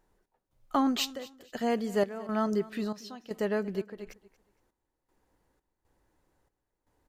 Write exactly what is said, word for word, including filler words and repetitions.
Hornstedt réalise alors l'un des plus anciens catalogues des collections.